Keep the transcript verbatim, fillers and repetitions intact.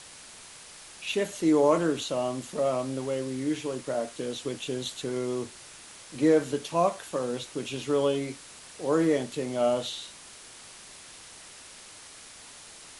shift the order some from the way we usually practice, which is to give the talk first, which is really orienting us